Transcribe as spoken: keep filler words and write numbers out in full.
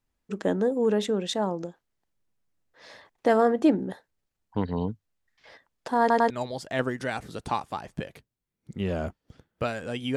Furkan'ı uğraşa uğraşa aldı. Devam edeyim mi? Hı hı. And almost every draft was a top five pick. Yeah. But like you